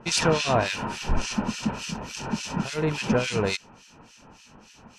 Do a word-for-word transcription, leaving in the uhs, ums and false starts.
Each alive. Early majorly.